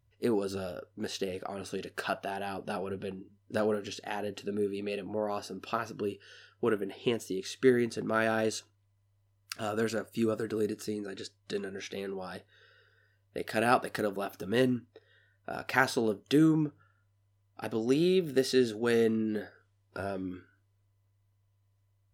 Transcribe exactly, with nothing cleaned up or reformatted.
it was a mistake, honestly, to cut that out. That would have been, that would have just added to the movie, made it more awesome, possibly would have enhanced the experience in my eyes. Uh, there's a few other deleted scenes I just didn't understand why they cut out. They could have left them in. Uh, Castle of Doom, I believe this is when um,